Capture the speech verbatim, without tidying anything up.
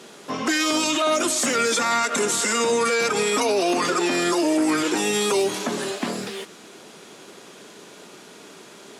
Feelings I can feel, let them know, let them know, let them know.